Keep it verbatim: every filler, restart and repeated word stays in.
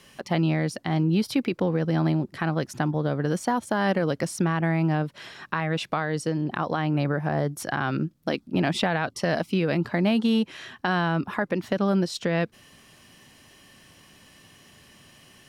ten years. And used to, people really only kind of like stumbled over to the South Side or like a smattering of Irish bars in outlying neighborhoods. Um, like, you know, shout out to a few in Carnegie, um, Harp and Fiddle in the Strip.